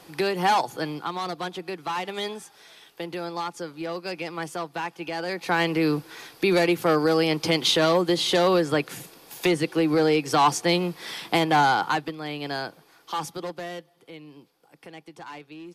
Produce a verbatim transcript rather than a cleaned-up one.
good health, and I'm on a bunch of good vitamins. Been doing lots of yoga, getting myself back together, trying to be ready for a really intense show. This show is like physically really exhausting, and uh, I've been laying in a hospital bed in connected to I Vs.